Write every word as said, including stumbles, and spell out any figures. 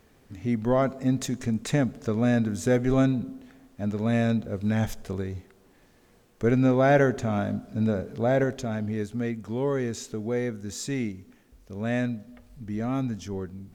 He brought into contempt the land of Zebulun and the land of Naphtali. But in the latter time, in the latter time, he has made glorious the way of the sea, the land beyond the Jordan,